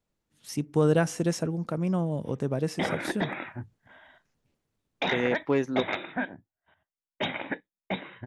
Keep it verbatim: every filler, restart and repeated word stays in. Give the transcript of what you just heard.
¿Sí podrá ser ese algún camino o te parece esa opción? Eh, pues lo